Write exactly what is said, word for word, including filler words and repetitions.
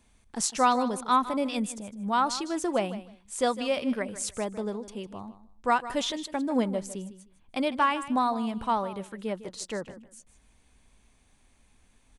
Estralla was off in an instant, and while she was away, Sylvia and Grace spread the little table, brought cushions from the window seats, and advised Molly and Polly to forgive the disturbance.